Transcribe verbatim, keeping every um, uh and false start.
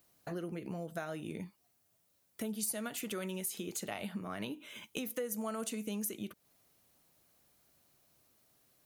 a little bit more value. Thank you so much for joining us here today, Hermione. If there's one or two things that you'd